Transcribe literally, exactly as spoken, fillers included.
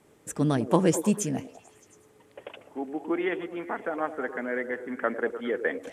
cu noi, povestiți-ne! Cu bucurie și din partea noastră că ne regăsim ca între prieteni.